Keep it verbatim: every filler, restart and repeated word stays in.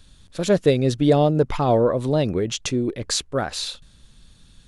Such a thing is beyond the power of language to express.